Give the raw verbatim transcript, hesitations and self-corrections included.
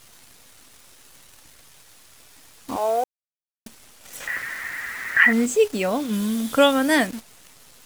어, 간식이요? 음, 그러면은